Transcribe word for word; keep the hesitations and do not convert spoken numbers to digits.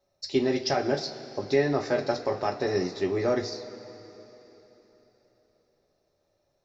Skinner y Chalmers obtienen ofertas por parte de distribuidores.